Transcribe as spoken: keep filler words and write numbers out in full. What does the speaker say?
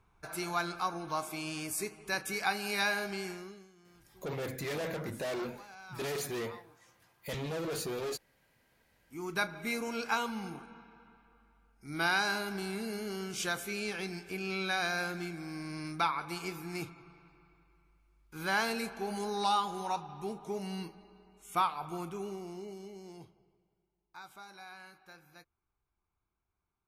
Convertirá la capital, Dresde, en una de las ciudades. يدبر الأمر ما من شفيع إلا من بعد إذنه ذلكم الله ربكم فاعبدوه أفلا تذكرون